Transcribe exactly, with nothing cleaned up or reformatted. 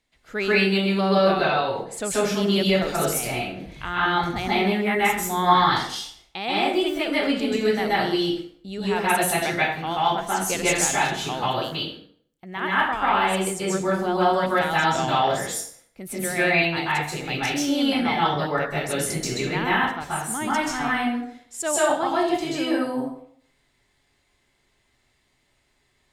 creating a new logo, social, social media posting, um, planning your next launch. Anything that we can do within that week, you have, you have a Set Your Beck call, plus you get a strategy call with me. And that, and that prize is worth well over one thousand dollars. Considering I have to pay my team and all the work that goes into doing that, plus my time. So, so all you have to do